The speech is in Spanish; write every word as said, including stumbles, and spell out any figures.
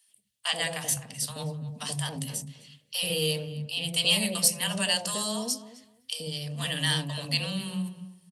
a la casa, que somos bastantes. Eh, y tenía que cocinar para todos. Eh, bueno, nada, como que en un